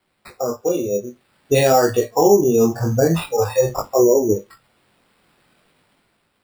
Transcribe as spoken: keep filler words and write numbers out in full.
Albeit, they are the only unconventional head along it.